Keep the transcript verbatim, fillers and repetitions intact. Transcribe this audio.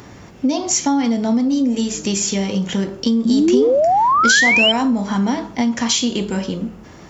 Names found in the nominee list this year include Ying E Ding, Isadhora Mohamed and Kashil Ibrahim.